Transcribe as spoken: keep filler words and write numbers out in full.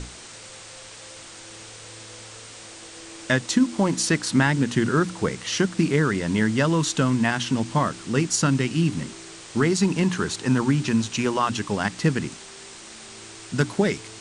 A two point six magnitude earthquake shook the area near Yellowstone National Park late Sunday evening, raising interest in the region's geological activity. The quake,